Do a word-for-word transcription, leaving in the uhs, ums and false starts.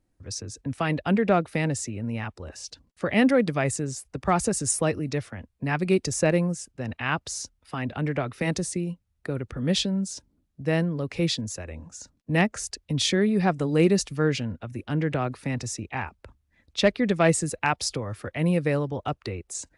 services and find Underdog Fantasy in the app list. For Android devices, the process is slightly different. Navigate to Settings, then Apps, find Underdog Fantasy, go to Permissions, then Location Settings. Next, ensure you have the latest version of the Underdog Fantasy app. Check your device's app store for any available updates